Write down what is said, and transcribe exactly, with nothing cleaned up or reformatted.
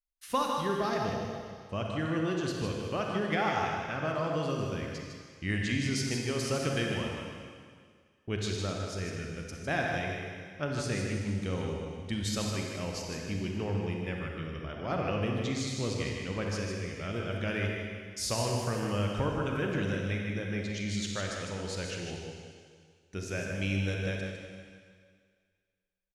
Fuck your Bible. Fuck your religious book. Fuck your God. How about all those other things? Your Jesus can go suck a big one. Which is not to say that that's a bad thing. I'm just saying he can go do something else that he would normally never do in the Bible. I don't know, maybe Jesus was gay. Nobody says anything about it. I've got a song from uh, Corporate Avenger that, make, that makes Jesus Christ a homosexual. Does that mean that that